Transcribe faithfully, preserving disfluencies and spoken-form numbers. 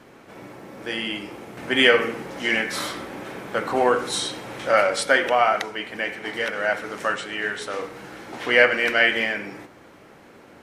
The video units, the courts uh, statewide will be connected together after the first of the year. So if we have an inmate in